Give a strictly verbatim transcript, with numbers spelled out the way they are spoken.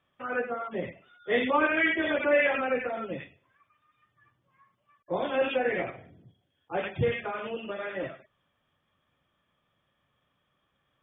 हमारे सामने, एनवायरमेंटल मसाइल हमारे सामने, कौन हल करेगा? अच्छे कानून बनाने